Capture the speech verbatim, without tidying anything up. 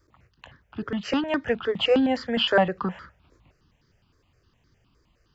приключения приключения смешариков